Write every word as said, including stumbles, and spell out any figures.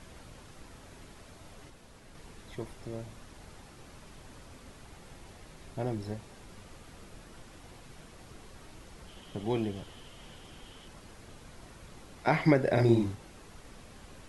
شفت بقى؟ انا ازاي؟ طب قول لي بقى. احمد امين.